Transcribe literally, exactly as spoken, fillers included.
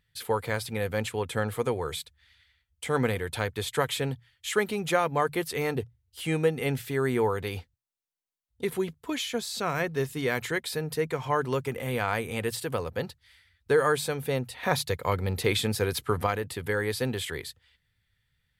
is forecasting an eventual turn for the worst. Terminator-type destruction, shrinking job markets, and human inferiority. If we push aside the theatrics and take a hard look at A I and its development, there are some fantastic augmentations that it's provided to various industries.